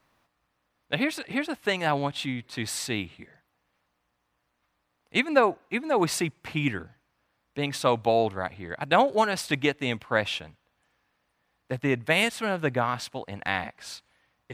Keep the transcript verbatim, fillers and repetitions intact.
Now here's, here's the thing I want you to see here. Even though, even though we see Peter being so bold right here, I don't want us to get the impression that the advancement of the gospel in Acts